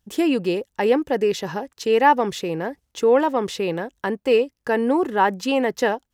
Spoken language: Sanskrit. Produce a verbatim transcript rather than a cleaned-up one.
मध्ययुगे अयं प्रदेशः चेरा वंशेन, चोळ वंशेन, अन्ते कन्नूर् राज्येन च